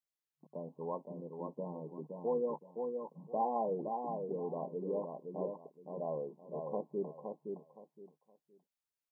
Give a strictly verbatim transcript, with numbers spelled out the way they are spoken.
Thanks for watching this weekend. It's spoil, spoil, die, die, that video, that video, that I was requested, requested, requested, requested.